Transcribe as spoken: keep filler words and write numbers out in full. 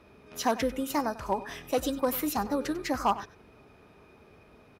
乔治低下了头，在经过思想斗争之后，